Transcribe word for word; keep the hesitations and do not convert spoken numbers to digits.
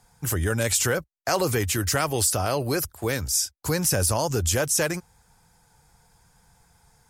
For your next trip, elevate your travel style with Quince. Quince has all the jet-setting